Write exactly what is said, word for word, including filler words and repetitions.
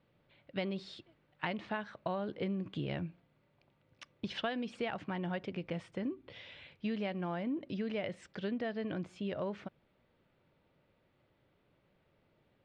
wenn ich einfach all in gehe. Ich freue mich sehr auf meine heutige Gästin, Julia Neun. Julia ist Gründerin und C E O von